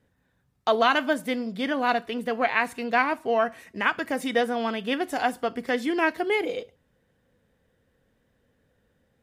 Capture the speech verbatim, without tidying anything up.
A lot of us didn't get a lot of things that we're asking God for, not because he doesn't want to give it to us, but because you're not committed.